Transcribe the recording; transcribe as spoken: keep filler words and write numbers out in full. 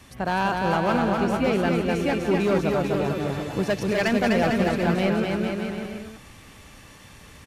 Serà la bona notícia i la notícia curiosa. Us explicarem també el finançament